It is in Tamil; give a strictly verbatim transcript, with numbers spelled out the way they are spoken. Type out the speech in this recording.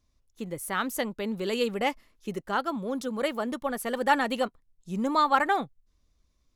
இந்த சாம்சங் பென் விலையை விட இதுக்காக மூன்று முறை வந்து போன செலவுதான் அதிகம். இன்னுமா வரணும்?